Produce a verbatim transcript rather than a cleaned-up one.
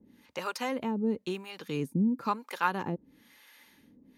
Der Hotelerbe Emil Dresen kommt gerade als